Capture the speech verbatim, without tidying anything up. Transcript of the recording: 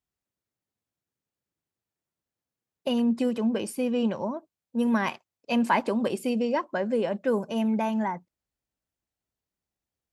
Em chưa chuẩn bị xê vê nữa, nhưng mà em phải chuẩn bị xê vê gấp bởi vì ở trường em đang là